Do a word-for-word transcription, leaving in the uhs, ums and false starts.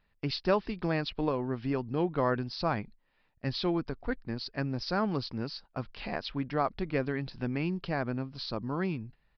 A stealthy glance below revealed no guard in sight, and so with the quickness and the soundlessness of cats we dropped together into the main cabin of the submarine.